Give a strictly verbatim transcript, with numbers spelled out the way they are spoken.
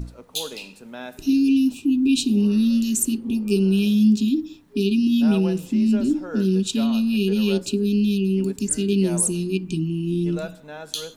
n'ofumbisha amawanga ssedduga emuyanja yali mwami mufumbo nga mukyala we yali ayitibwa Nnaalongo Kasalina Zaawedde Muwendo.